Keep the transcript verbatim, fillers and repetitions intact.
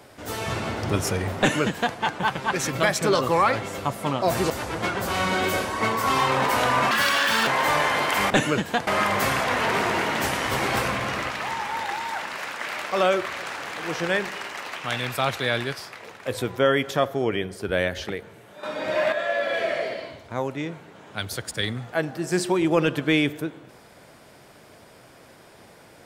Let's see. Listen, best of luck, all right? Have fun at Off Hello. What's your name? My name's Ashley Elliott. It's a very tough audience today, Ashley. How old are you? I'm sixteen. And is this what you wanted to be for...